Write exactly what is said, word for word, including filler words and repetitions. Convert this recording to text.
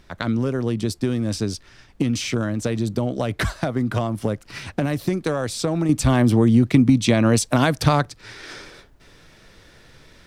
I'm literally just doing this as insurance. I just don't like having conflict. And I think there are so many times where you can be generous. And I've talked